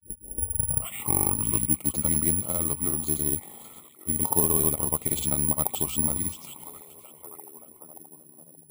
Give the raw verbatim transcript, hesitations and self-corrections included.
También a los miembros del coro de la orquesta Marcos Madrid.